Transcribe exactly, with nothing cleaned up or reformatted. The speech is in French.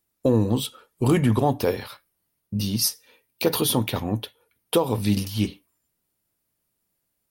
onze rue du Grand Air, dix, quatre cent quarante, Torvilliers